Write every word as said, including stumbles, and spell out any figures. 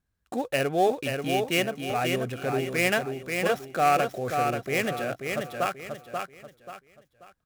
Cuervo इत्येतेन प्रायोजकरूपेण पुरस्कारकोषरूपेण च